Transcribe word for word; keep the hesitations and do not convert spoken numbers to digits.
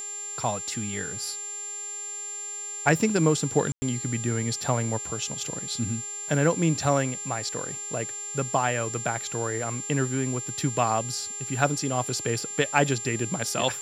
call it two years. I think the most important thing you could be doing is telling more personal stories. Mm-hmm. And I don't mean telling my story, like the bio, the backstory. I'm interviewing with the two Bobs. If you haven't seen Office Space, I just dated myself.